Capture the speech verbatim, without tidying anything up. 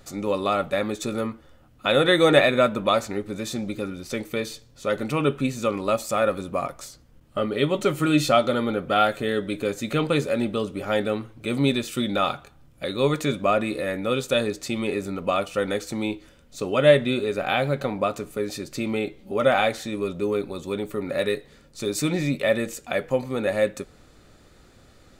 and do a lot of damage to them. I know they're going to edit out the box and reposition because of the Stinkfish, so I control the pieces on the left side of his box. I'm able to freely shotgun him in the back here because he can't place any builds behind him, giving me this free knock. I go over to his body and notice that his teammate is in the box right next to me, so what I do is I act like I'm about to finish his teammate, but what I actually was doing was waiting for him to edit. So as soon as he edits, I pump him in the head to